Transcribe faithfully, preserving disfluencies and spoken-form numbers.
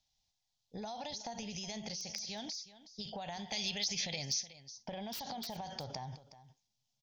L'obra està dividida en tres seccions i quaranta llibres diferents, però no s'ha conservat tota.